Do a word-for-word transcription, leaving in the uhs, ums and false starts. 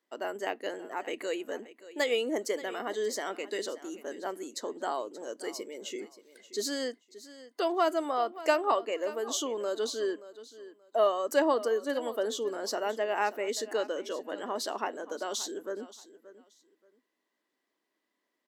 小当家跟阿北各一分。那原因很简单嘛，他就是想要给对手低分，让自己冲到那个最前面去。只是只是动画这么刚好给的分数呢，就是呃最后最最终的分数呢，小当家跟阿飞是各得九分，然后小汉呢得到十分。